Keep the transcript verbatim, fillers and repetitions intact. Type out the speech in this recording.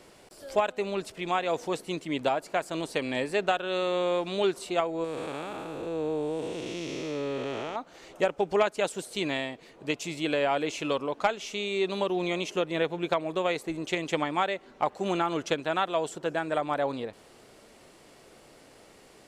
Foarte mulți primari au fost intimidați ca să nu semneze, dar mulți au... Iar populația susține deciziile aleșilor locali și numărul unioniștilor din Republica Moldova este din ce în ce mai mare, acum în anul centenar, la o sută de ani de la Marea Unire.